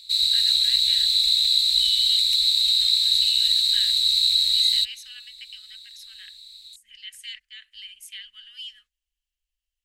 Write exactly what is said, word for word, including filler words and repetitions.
a la hora de quedarse y no consiguió el lugar y se ve solamente que una persona se le acerca, le dice algo al oído